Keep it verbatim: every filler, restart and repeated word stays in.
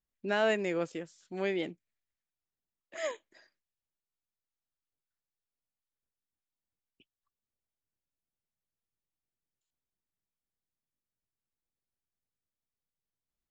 Nada de negocios. Muy bien.